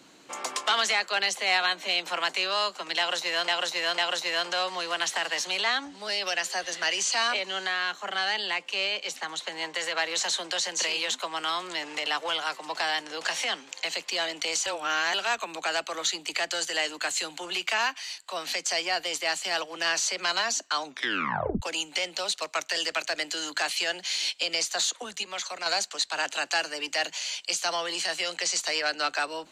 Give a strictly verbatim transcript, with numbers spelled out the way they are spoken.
Vamos ya con este avance informativo con Milagros Bidondo. Milagros Bidondo, Milagros Bidondo. Muy buenas tardes, Mila. Muy buenas tardes, Marisa. En una jornada en la que estamos pendientes de varios asuntos, entre sí. ellos, como no, de la huelga convocada en educación. Efectivamente, es una huelga convocada por los sindicatos de la educación pública, con fecha ya desde hace algunas semanas, aunque con intentos por parte del Departamento de Educación en estas últimas jornadas, pues para tratar de evitar esta movilización que se está llevando a cabo